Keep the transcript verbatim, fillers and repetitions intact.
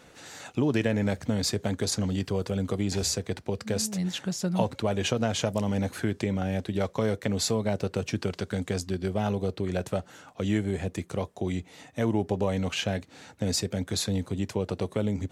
Lódi Reninek nagyon szépen köszönöm, hogy itt volt velünk a Víz Összeköt podcast aktuális adásában, amelynek fő témáját ugye a kajakkenu szolgáltatta, a csütörtökön kezdődő válogató, illetve a jövő heti krakkói Európa-bajnokság. Nagyon szépen köszönjük, hogy itt voltatok velünk.